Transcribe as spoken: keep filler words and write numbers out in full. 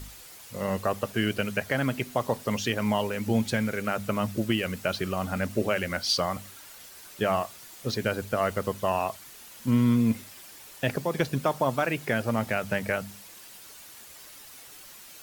kautta pyytänyt, ehkä enemmänkin pakottanut siihen malliin Boone Jennerin näyttämään kuvia, mitä sillä on hänen puhelimessaan. Ja sitä sitten aika tota, mm, ehkä podcastin tapaan värikkään sanakäänteen